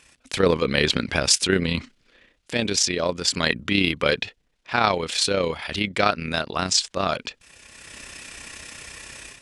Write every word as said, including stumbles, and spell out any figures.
A thrill of amazement passed through me. Fantasy all this might be, but how, if so, had he gotten that last thought?